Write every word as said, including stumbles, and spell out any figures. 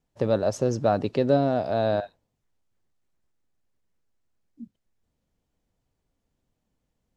تبقى الاساس بعد كده. آه،